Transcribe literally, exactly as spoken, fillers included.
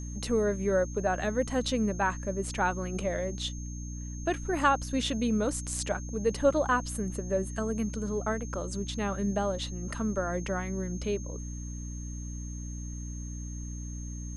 tour of Europe without ever touching the back of his traveling carriage. But perhaps we should be most struck with the total absence of those elegant little articles which now embellish and encumber our drawing-room tables.